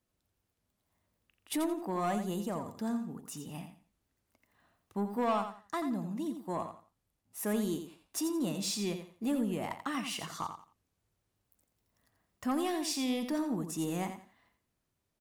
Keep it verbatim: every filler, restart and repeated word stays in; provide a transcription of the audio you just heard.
中国也有端午节，不过按农历过，所以今年是六月二十号。同样是端午节，